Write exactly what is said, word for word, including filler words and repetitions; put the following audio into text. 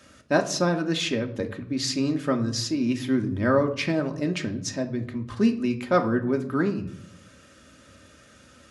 That side of the ship that could be seen from the sea through the narrow channel entrance had been completely covered with green.